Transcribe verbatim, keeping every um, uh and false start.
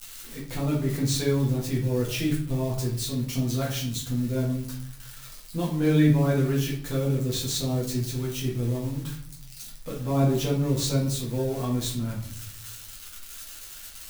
it cannot be concealed that he bore a chief part in some transactions condemned, not merely by the rigid code of the society to which he belonged, but by the general sense of all honest men.